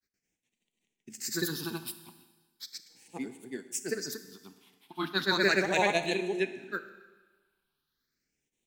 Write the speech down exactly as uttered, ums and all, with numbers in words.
It's cynicism. Here, cynicism. Which is like, oh, that didn't work.